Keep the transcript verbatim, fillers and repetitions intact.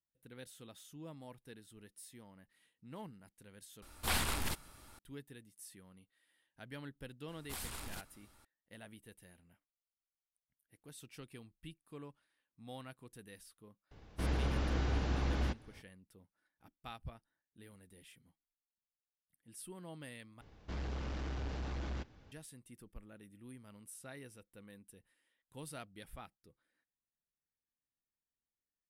attraverso la sua morte e resurrezione, non attraverso le tue tradizioni. Abbiamo il perdono dei peccati e la vita eterna. E questo ciò che un piccolo monaco tedesco nel cinquecento a Papa Leone decimo. Il suo nome è Ma... già sentito parlare di lui, ma non sai esattamente cosa abbia fatto.